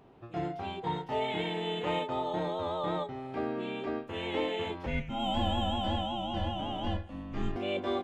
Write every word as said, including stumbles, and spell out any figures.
雪だけの一滴の雪だ